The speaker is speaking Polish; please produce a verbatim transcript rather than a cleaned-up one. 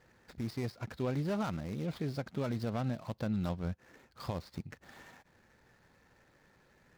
spis jest aktualizowany i już jest zaktualizowany o ten nowy hosting.